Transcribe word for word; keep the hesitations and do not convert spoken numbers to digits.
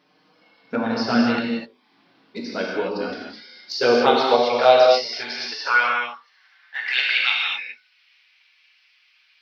So when it's signing, it's like water. So thanks for watching, guys. This concludes this tutorial.